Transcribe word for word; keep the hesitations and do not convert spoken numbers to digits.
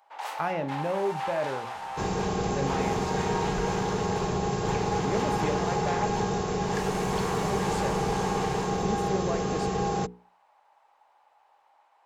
I am no better than my ancestors. You ever feel like that? What would you say? Do you feel like this?